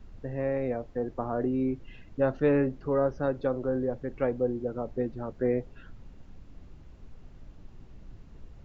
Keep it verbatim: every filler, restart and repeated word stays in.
है या फिर पहाड़ी या फिर थोड़ा सा जंगल या फिर ट्राइबल जगह पे जहाँ पे